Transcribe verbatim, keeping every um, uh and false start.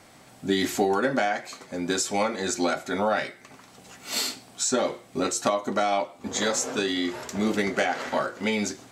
the forward and back, and this one is left and right. So let's talk about just the moving back part. It means